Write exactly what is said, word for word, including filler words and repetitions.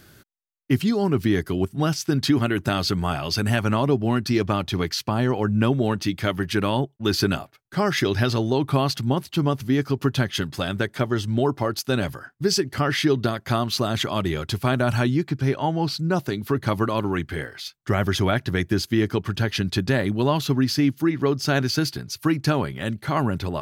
If you own a vehicle with less than two hundred thousand miles and have an auto warranty about to expire or no warranty coverage at all, listen up. CarShield has a low-cost month-to-month vehicle protection plan that covers more parts than ever. Visit carshield.com slash audio to find out how you could pay almost nothing for covered auto repairs. Drivers who activate this vehicle protection today will also receive free roadside assistance, free towing, and car rental